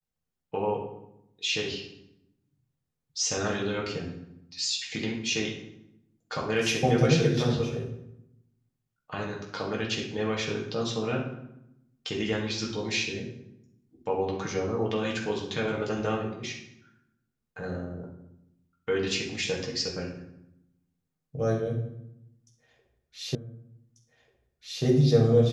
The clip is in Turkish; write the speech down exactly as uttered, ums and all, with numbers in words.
O şey senaryoda yok yani. Film şey kamera çekmeye Spontane başladıktan gelişen bir sonra şey. aynen kamera çekmeye başladıktan sonra kedi gelmiş zıplamış şeye babanın kucağına. O da hiç bozuntuya vermeden devam etmiş. Ee, öyle çekmişler tek seferde. Vay be. Şey, şey diyeceğim Ömer.